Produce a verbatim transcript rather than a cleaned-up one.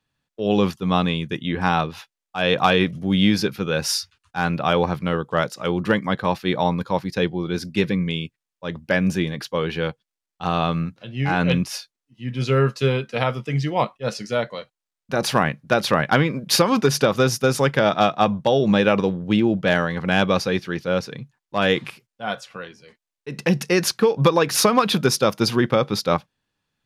all of the money that you have. I, I will use it for this, and I will have no regrets. I will drink my coffee on the coffee table that is giving me like benzene exposure. Um, and you and, and you deserve to to have the things you want. Yes, exactly. That's right. That's right. I mean, some of this stuff, there's there's like a, a, a bowl made out of the wheel bearing of an Airbus A three thirty. Like, that's crazy. It, it it's cool, but like so much of this stuff, this repurposed stuff,